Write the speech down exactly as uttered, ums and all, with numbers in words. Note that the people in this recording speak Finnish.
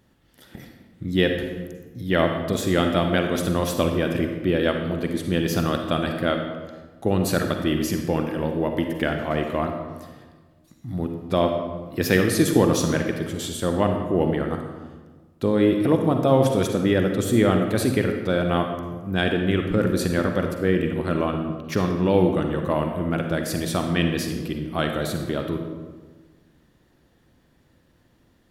Jep, ja tosiaan tämä on melkoista nostalgiatrippiä, ja mun tekisi mieli sanoa, että tämä on ehkä konservatiivisin Bond-elokuva pitkään aikaan. Mutta, ja se ei ole siis huonossa merkityksessä, se on vain huomiona. Toi elokuvan taustoista vielä tosiaan käsikirjoittajana näiden Neil Purvisin ja Robert Wadein ohella on John Logan, joka on ymmärtääkseni Sam Mendesinkin aikaisempia tuttuja.